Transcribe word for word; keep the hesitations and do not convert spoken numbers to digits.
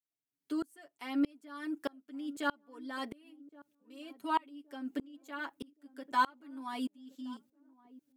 तुस Amazon company चा बोल्ला दे? में थुआढ़ी कंपनी चा इक कताब नोआई दी ही